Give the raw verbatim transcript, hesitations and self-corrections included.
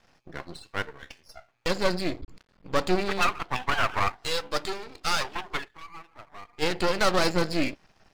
ga Mustapha da bakin sa S S G batun eh batun a yin bai so hansa ba eh to ina ba S S G